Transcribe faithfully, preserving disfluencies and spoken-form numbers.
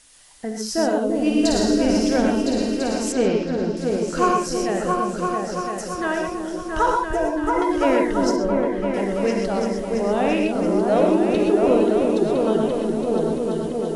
And so he took his drum to sing, cocktail, snipe, pop, and air pistol, and went on quite alone to the wood.